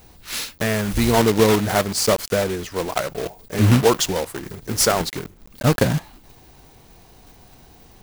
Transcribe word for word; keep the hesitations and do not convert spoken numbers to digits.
and being on the road and having stuff that is reliable and mm-hmm. works well for you and sounds good. Okay.